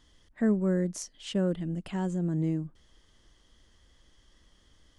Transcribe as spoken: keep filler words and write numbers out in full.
Her words showed him the chasm anew.